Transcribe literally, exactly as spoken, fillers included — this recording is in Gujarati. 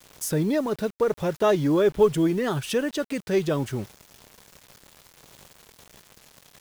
સૈન્ય મથક પર ફરતા યુ એફ ઓ જોઈને આશ્ચર્યચકિત થઈ જાઉં છું.